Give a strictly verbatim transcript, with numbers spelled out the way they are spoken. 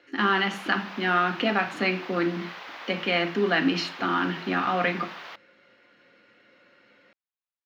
äänessä ja kevät sen kuin tekee tulemistaan ja aurinko